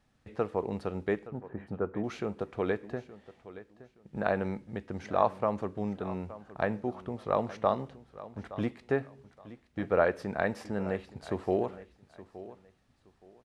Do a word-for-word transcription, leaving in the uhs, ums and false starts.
vor unseren Betten zwischen der Dusche und der Toilette in einem mit dem Schlafraum verbundenen Einbuchtungsraum stand und blickte, wie bereits in einzelnen Nächten zuvor,